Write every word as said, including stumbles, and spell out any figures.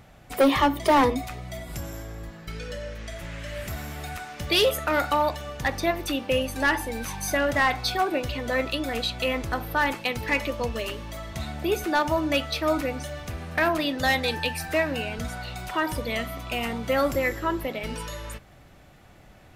they have done. These are all activity-based lessons so that children can learn English in a fun and practical way. These novels make children's early learning experience positive and build their confidence.